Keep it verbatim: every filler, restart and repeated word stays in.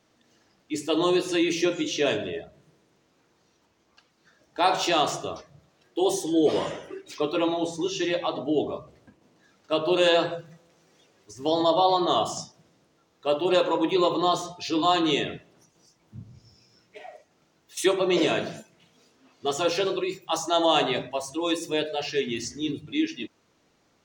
И становится еще печальнее. Как часто то слово, которое мы услышали от Бога, которое взволновало нас, которое пробудило в нас желание все поменять, на совершенно других основаниях построить свои отношения с Ним, с ближним,